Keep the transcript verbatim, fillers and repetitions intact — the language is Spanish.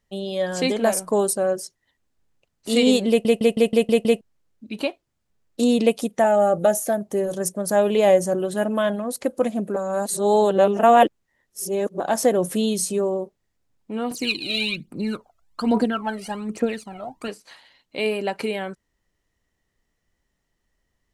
Sí, de las claro. cosas y Sí. le, le, le, le, le, le- le- ¿Y qué? y le quitaba bastantes responsabilidades a los hermanos que, por ejemplo, a sola, al rabal, se va a hacer oficio. No, sí, y no- como que normalizan mucho eso, ¿no? Pues eh, la crianza